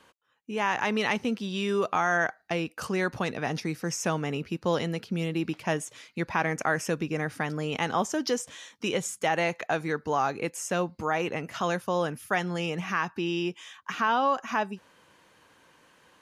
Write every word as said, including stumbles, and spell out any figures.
Yeah, I mean, I think you are a clear point of entry for so many people in the community because your patterns are so beginner friendly, and also just the aesthetic of your blog. It's so bright and colorful and friendly and happy. How have you